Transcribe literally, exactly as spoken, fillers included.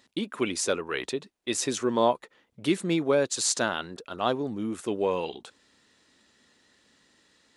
Equally celebrated is his remark, "Give me where to stand and I will move the world."